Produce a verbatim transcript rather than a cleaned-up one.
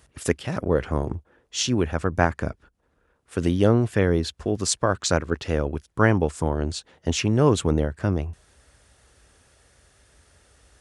If the cat were at home, she would have her backup. For the young fairies pull the sparks out of her tail with bramble thorns, and she knows when they are coming.